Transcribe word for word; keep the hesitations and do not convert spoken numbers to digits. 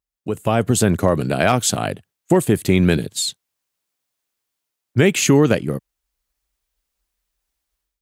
with five percent carbon dioxide for fifteen minutes. Make sure that your